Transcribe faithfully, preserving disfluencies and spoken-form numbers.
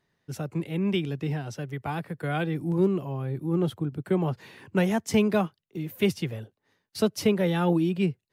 Altså den anden del af det her, altså at vi bare kan gøre det uden, og, øh, uden at skulle bekymre os. Når jeg tænker øh, festival, så tænker jeg jo ikke